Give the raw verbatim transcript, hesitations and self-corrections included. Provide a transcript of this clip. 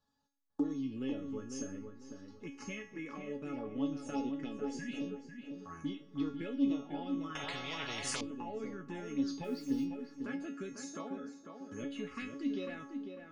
where you live, let's say, it can't be all about a one-sided conversation. You, you're building an online community, so all you're doing is posting. That's a good start, but you have to get out